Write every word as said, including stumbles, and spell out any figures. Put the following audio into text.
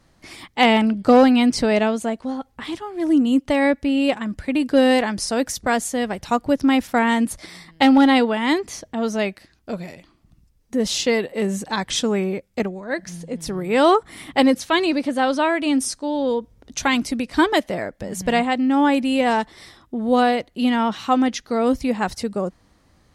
And going into it, I was like, well, I don't really need therapy. I'm pretty good. I'm so expressive. I talk with my friends. And when I went, I was like, okay, this shit is actually, it works. Mm-hmm. It's real. And it's funny because I was already in school trying to become a therapist, mm-hmm. but I had no idea what, you know, how much growth you have to go through.